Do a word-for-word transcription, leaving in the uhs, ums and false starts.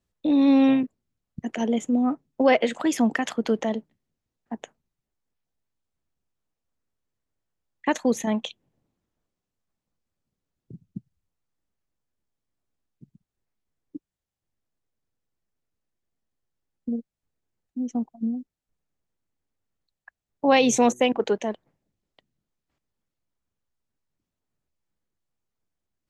Hmm, Attends, laisse-moi. Ouais, je crois qu'ils sont quatre au total. Attends, quatre ou cinq? Ils sont combien? Ouais, ils sont cinq au total.